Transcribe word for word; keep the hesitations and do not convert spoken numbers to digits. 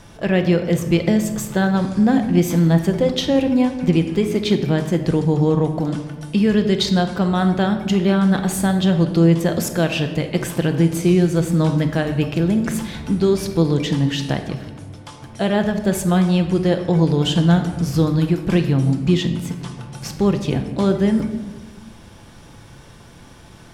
Радіо Ес Бі Ес станом на вісімнадцяте червня дві тисячі двадцять другого року. Юридична команда Джуліана Ассанжа готується оскаржити екстрадицію засновника Вікілінкс до Сполучених Штатів. Рада в Тасманії буде оголошена зоною прийому біженців. В спорті один